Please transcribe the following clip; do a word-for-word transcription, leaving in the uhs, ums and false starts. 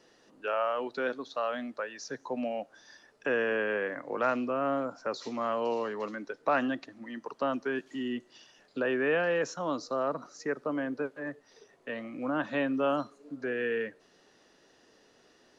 Ya ustedes lo saben, países como eh, Holanda, se ha sumado igualmente España, que es muy importante, y la idea es avanzar ciertamente en una agenda de